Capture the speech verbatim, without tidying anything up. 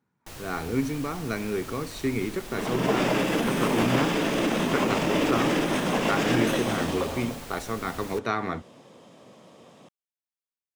Là Lương Xứng Bá là người có suy nghĩ rất là sâu xa, rất là uyên bác, rất là thấu đáo. Tại người trên hàng là khi tại sao nàng không hỏi ta mà